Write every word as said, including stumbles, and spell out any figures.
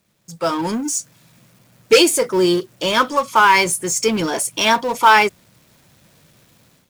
bones basically amplifies the stimulus, amplifies